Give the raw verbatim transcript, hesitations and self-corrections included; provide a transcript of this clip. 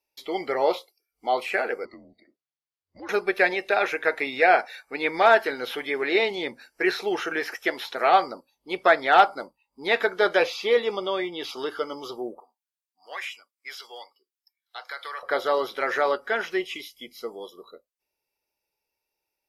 Хвостун, Дрозд молчали в это утро. Может быть, они так же, как и я, внимательно, с удивлением прислушивались к тем странным, непонятным, некогда доселе мною неслыханным звукам, мощным и звонким, от которых, казалось, дрожала каждая частица воздуха.